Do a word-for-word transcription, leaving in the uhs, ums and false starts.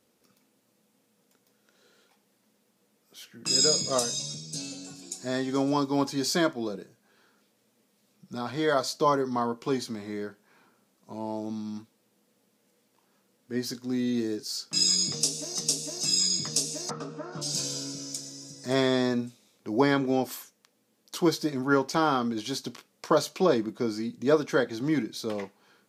Screw it up. All right. And you're going to want to go into your sample edit. Now here I started my replacement here. Um, basically it's, and the way I'm going to f twist it in real time is just to press play because the, the other track is muted. So